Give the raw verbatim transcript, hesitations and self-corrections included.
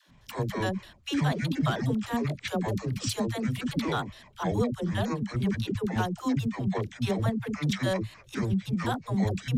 juga pihaknya dimaklumkan Jabatan Kesihatan Negeri Kedah bahawa benar penyakit itu berlaku di tempat kediaman mereka juga yang tidak mematuhi